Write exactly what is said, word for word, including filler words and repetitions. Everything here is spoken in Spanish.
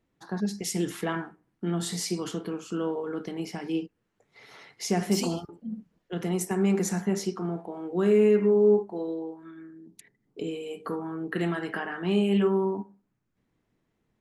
casas, que es el flan. No sé si vosotros lo, lo tenéis allí. Se hace Sí, con... Lo tenéis también, que se hace así como con huevo, con, eh, con crema de caramelo.